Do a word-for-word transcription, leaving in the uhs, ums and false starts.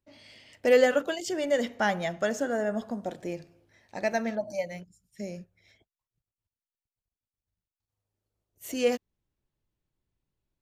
Pero el arroz con leche viene de España, por eso lo debemos compartir. Acá también lo tienen, sí. Sí, es,